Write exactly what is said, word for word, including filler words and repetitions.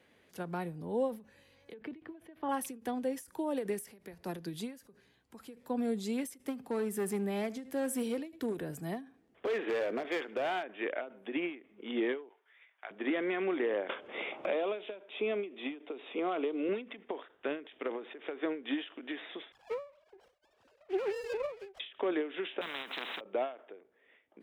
trabalho novo. Eu queria que você falasse, então, da escolha desse repertório do disco, porque, como eu disse, tem coisas inéditas e releituras, né? Pois é, na verdade, a Adri e eu, a Adri é minha mulher, ela já tinha me dito assim, olha, é muito importante para você fazer um disco de sucesso. Escolheu justamente essa data